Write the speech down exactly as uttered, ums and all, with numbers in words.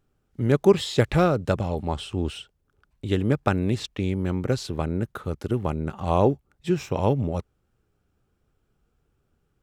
مےٚ کوٚر سیٹھاہ دباو محسوس ییٚلہ مےٚ پننس ٹیم ممبرس وننہٕ خٲطرٕ وننہٕ آو ز سہ آو معطل۔